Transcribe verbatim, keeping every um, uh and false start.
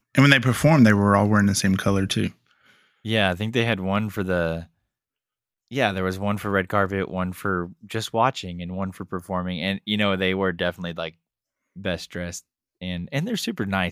And when they performed, they were all wearing the same color too. Yeah, I think they had one for the. Yeah, there was one for red carpet, one for just watching, and one for performing. And you know, they were definitely like best dressed, and and they're super nice.